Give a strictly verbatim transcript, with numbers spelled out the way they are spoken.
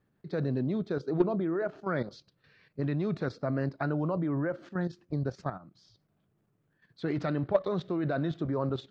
in the New Testament. It will not be referenced in the New Testament, and it will not be referenced in the Psalms. So it's an important story that needs to be understood